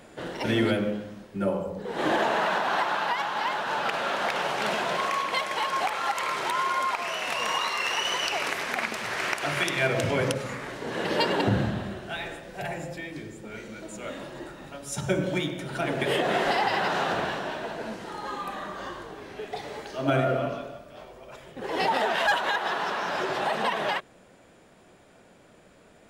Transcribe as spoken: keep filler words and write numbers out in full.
And he went, no. I think he had a point. That is, that is genius though, isn't it? Sorry. I'm so weak, I can't get it. I'm only...